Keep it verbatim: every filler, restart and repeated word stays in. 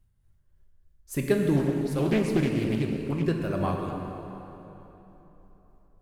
சிகந்தூரும் சௌடேஸ்வரி தேவியின் புனித தலமாகும்.